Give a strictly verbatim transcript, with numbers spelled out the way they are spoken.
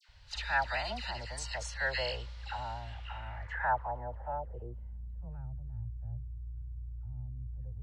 trial for any kind of insect survey, uh, uh, trial by no property.